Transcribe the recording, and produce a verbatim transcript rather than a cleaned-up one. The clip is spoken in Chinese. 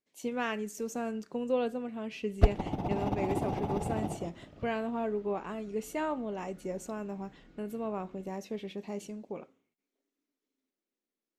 起码你就算工作了这么长时间，也能每个小时都算钱。不然的话，如果按一个项目来结算的话，那这么晚回家确实是太辛苦了。